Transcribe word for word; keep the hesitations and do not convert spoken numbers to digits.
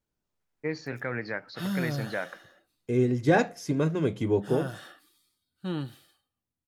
¿Qué es el cable jack? O sea, ¿por qué le dicen Ah, jack? el jack, si más no me equivoco, ah, mm.